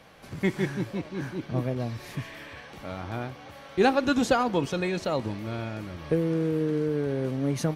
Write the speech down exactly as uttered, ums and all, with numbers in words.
Okay lang. Aha. Ilan kanta doon sa album? Sa latest album? Na, ano, uh, may isang